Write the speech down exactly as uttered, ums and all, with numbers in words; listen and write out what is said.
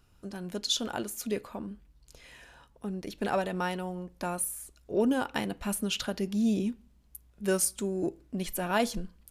und dann wird es schon alles zu dir kommen. Und ich bin aber der Meinung, dass ohne eine passende Strategie wirst du nichts erreichen.